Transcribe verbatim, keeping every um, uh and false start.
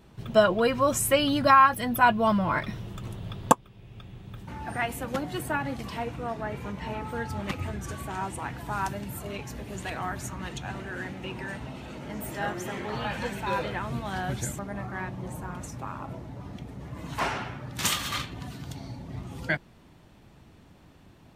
But we will see you guys inside Walmart. Okay, so we've decided to taper away from Pampers when it comes to size like five and six because they are so much older and bigger and stuff. So we've decided on Love's we're gonna grab the size five.